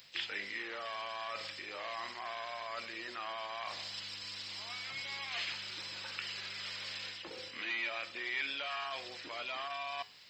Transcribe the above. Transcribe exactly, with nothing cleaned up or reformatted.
سيئات أعمالنا من يهده الله فلا